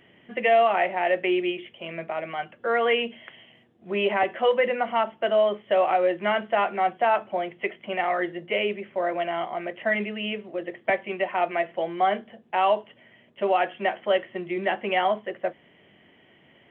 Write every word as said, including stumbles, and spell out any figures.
ago, I had a baby. She came about a month early. We had COVID in the hospital, so I was nonstop, nonstop, pulling sixteen hours a day before I went out on maternity leave, was expecting to have my full month out to watch Netflix and do nothing else except